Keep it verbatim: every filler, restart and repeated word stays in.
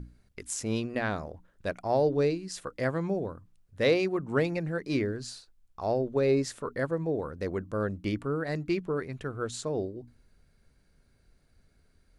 It seemed now that always, forevermore, they would ring in her ears, always, forevermore, they would burn deeper and deeper into her soul.